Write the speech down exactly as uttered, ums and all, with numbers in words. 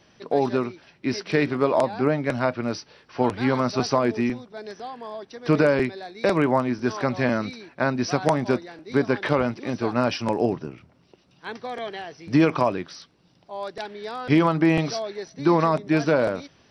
order is capable of bringing happiness for human society. Today, everyone is discontent and disappointed with the current international order. Dear colleagues, human beings do not deserve